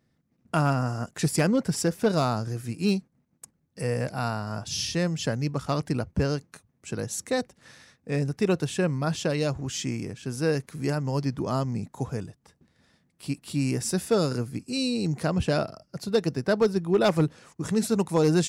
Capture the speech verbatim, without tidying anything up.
כשסיימנו את הספר הרביעי, השם שאני בחרתי לפרק של העסקת, נתתי לו את השם מה שהיה הוא שיהיה, שזה קביעה מאוד ידועה מקהלת. כי, כי הספר הרביעי, עם כמה שהיה, את צודקת, הייתה בו איזה גאולה, אבל הוא הכניס לנו כבר לזה